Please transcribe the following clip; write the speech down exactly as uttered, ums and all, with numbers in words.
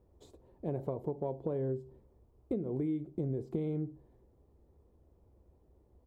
N F L football players in the league in this game.